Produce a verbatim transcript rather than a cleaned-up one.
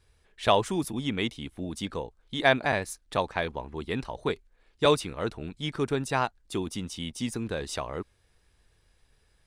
少数族裔媒体服务机构 E M S 召开网络研讨会，邀请儿童医科专家就近期激增的小儿